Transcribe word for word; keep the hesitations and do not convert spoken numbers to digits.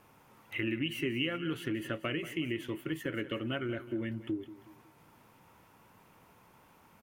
El vicediablo se les aparece y les ofrece retornar a la juventud.